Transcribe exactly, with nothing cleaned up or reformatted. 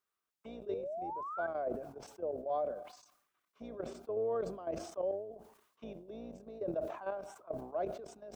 He leads me beside the still waters. He restores my soul. He leads me in the paths of righteousness